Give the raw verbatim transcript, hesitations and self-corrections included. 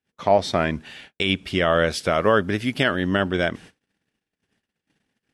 call sign A P R S dot org. But if you can't remember that,